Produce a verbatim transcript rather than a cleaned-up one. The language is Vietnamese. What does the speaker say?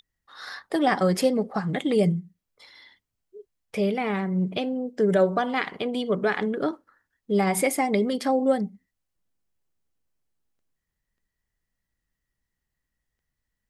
tức là ở trên một khoảng đất liền. Thế là em từ đầu Quan Lạn em đi một đoạn nữa là sẽ sang đến Minh Châu luôn.